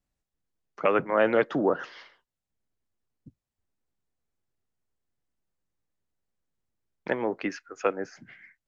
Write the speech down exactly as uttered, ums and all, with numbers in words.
Por causa que não é, não é tua. Nem maluquice pensar nisso.